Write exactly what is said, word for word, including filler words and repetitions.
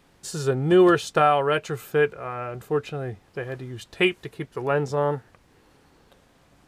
This is a newer style retrofit. Uh, unfortunately, they had to use tape to keep the lens on.